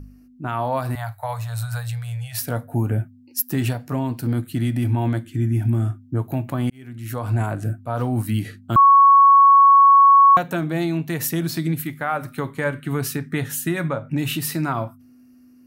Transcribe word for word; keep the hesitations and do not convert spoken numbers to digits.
na ordem a qual Jesus administra a cura. Esteja pronto, meu querido irmão, minha querida irmã, meu companheiro de jornada, para ouvir. Há também um terceiro significado que eu quero que você perceba neste sinal.